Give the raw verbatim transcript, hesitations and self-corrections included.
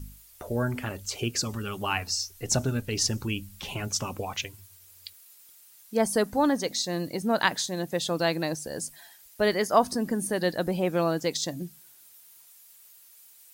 porn kind of takes over their lives. It's something that they simply can't stop watching. Yes, so porn addiction is not actually an official diagnosis, but it is often considered a behavioral addiction.